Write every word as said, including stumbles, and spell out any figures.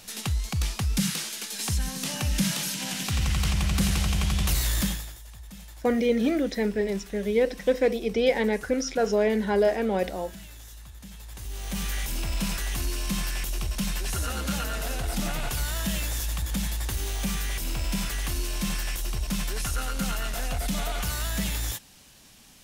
Von den Hindu-Tempeln inspiriert, griff er die Idee einer Künstlersäulenhalle erneut auf.